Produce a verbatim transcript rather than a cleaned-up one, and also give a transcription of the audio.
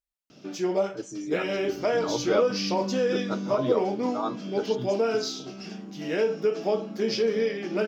Urbain, les frères sur le chantier, rappelons-nous notre promesse qui est de protéger la